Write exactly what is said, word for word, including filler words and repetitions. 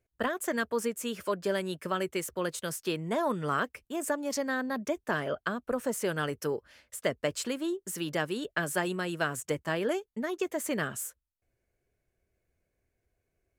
Práce na pozicích v oddělení kvality společnosti Neonlak je zaměřená na detail a profesionalitu. Jste pečliví, zvídaví a zajímají vás detaily? Najděte si nás.